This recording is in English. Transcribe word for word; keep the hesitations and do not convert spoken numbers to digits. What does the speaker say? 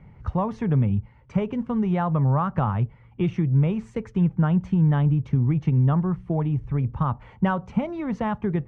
Closer to Me, taken from the album Rock Eye, issued May sixteenth, nineteen ninety-two, reaching number forty-three pop. Now, ten years after